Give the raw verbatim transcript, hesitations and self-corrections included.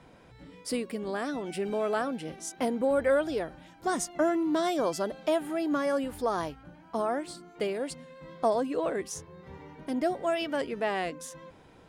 So you can lounge in more lounges and board earlier, plus earn miles on every mile you fly. Ours, theirs, all yours. And don't worry about your bags.